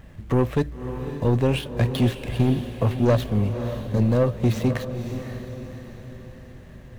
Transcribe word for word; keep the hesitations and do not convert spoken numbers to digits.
prophet, others accused him of blasphemy, and now he seeks